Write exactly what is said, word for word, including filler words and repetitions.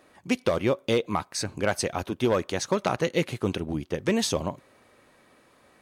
Vittorio e Max. Grazie a tutti voi che ascoltate e che contribuite. Ve ne sono